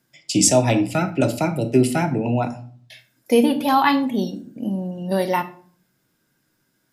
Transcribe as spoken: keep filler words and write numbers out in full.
Chỉ sau hành pháp, lập pháp và tư pháp đúng không ạ? Thế thì theo anh thì người làm